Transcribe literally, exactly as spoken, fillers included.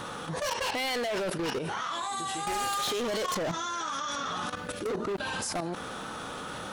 And there goes Greedy. Did she hit it? She hit it too. Some